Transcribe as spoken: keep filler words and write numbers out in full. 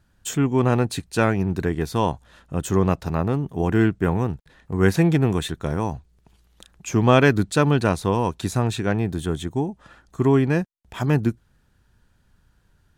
출근하는 직장인들에게서 주로 나타나는 월요일병은 왜 생기는 것일까요? 주말에 늦잠을 자서 기상시간이 늦어지고 그로 인해 밤에 늦